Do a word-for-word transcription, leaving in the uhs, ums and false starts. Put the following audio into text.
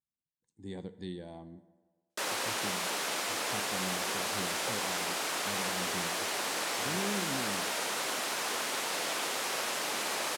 the other the um,